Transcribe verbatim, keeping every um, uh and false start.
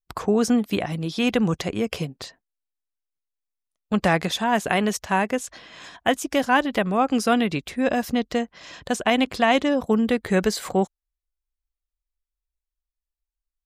liebkosen wie eine jede Mutter ihr Kind. Und da geschah es eines Tages, als sie gerade der Morgensonne die Tür öffnete, dass eine kleine, runde Kürbisfrucht